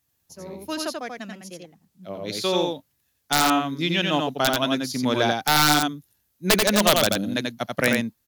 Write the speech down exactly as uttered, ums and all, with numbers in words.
So, full support naman sila. Okay, so, um, yun yun no, kung paano ka nagsimula. Um, nag-ano ka ba nun? Nag-apprentice